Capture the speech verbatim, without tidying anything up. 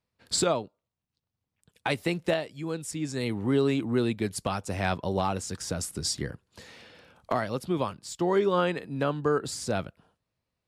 So I think that U N C is in a really, really good spot to have a lot of success this year. All right, let's move on. Storyline number seven.